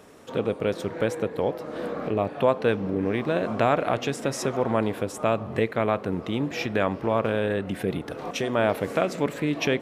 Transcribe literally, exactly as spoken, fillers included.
de prețuri peste tot, la toate bunurile, dar acestea se vor manifesta decalat în timp și de amploare diferită. Cei mai afectați vor fi cei